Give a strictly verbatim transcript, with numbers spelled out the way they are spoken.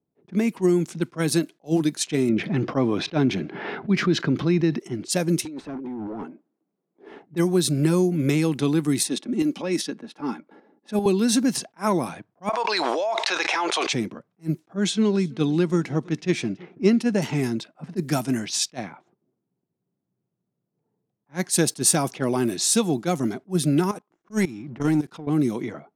to make room for the present Old Exchange and Provost Dungeon, which was completed in seventeen seventy-one. There was no mail delivery system in place at this time, so Elizabeth's ally probably walked to the council chamber and personally delivered her petition into the hands of the governor's staff. Access to South Carolina's civil government was not free during the colonial era.